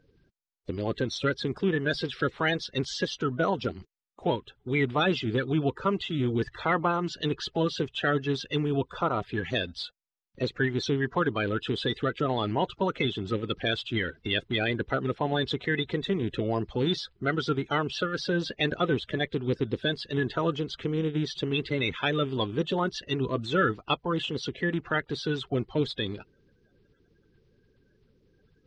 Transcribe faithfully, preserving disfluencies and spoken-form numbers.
The militants' threats include a message for France and sister Belgium. Quote, "We advise you that we will come to you with car bombs and explosive charges, and we will cut off your heads." As previously reported by l'Artusse Threat Journal on multiple occasions over the past year, the F B I and Department of Homeland Security continue to warn police, members of the armed services, and others connected with the defense and intelligence communities to maintain a high level of vigilance and to observe operational security practices when posting